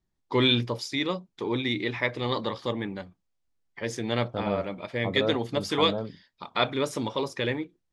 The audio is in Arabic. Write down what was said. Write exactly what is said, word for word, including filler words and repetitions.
كل تفصيله تقول لي ايه الحاجات اللي انا اقدر اختار منها، بحيث ان انا ابقى انا تمام. ابقى فاهم جدا، حضرتك وفي نفس الوقت الحمام. قبل بس ما اخلص كلامي